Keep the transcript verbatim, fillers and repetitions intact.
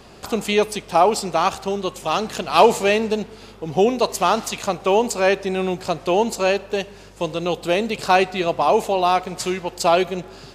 achtundvierzigtausendachthundert Franken aufwenden, um hundertzwanzig Kantonsrätinnen und Kantonsräte von der Notwendigkeit ihrer Bauvorlagen zu überzeugen.